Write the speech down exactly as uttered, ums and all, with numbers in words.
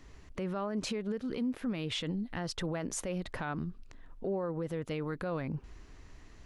They volunteered little information as to whence they had come, or whither they were going.